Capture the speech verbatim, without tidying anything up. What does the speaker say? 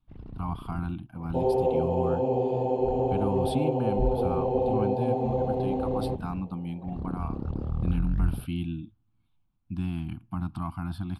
trabajar al, al exterior. Pero sí, me, o sea, últimamente como que me estoy capacitando también como para tener un perfil de, para trabajar hacia el